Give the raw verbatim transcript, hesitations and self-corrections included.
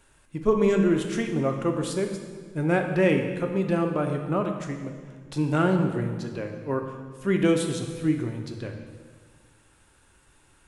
He put me under his treatment October sixth, and that day cut me down by hypnotic treatment to nine grains a day, or three doses of three grains a day.